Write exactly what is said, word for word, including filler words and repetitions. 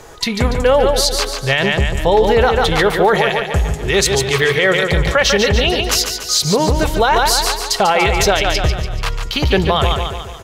to your nose. Then fold it up to your forehead. This will give your hair the compression it needs. Smooth the flaps, tie it tight. Keep in mind,